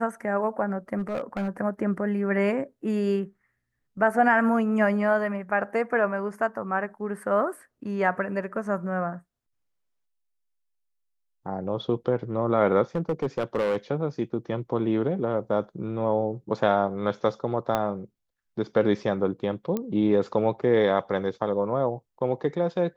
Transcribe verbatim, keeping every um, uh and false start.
que hago cuando, tiempo, cuando tengo tiempo libre y va a sonar muy ñoño de mi parte, pero me gusta tomar cursos y aprender cosas nuevas. Ah, no, súper, no, la verdad siento que si aprovechas así tu tiempo libre, la verdad no, o sea, no estás como tan desperdiciando el tiempo y es como que aprendes algo nuevo. ¿Cómo qué clase de